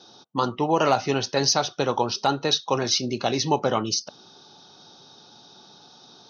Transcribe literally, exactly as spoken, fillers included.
Mantuvo relaciones tensas pero constantes con el sindicalismo peronista.